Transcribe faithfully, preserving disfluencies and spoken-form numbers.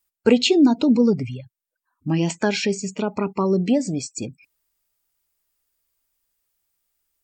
Причин на то было две. Моя старшая сестра пропала без вести,